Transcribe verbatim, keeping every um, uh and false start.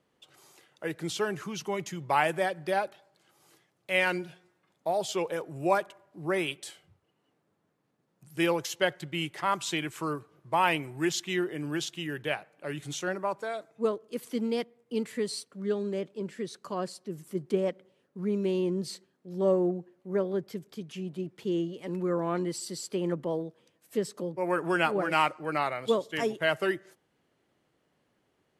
Are you concerned who's going to buy that debt? And also at what rate they'll expect to be compensated for buying riskier and riskier debt. Are you concerned about that? Well, if the net interest, real net interest cost of the debt remains low relative to G D P and we're on a sustainable fiscal well, we're, we're not, we're not, we're not on a well, sustainable I, path. Are you,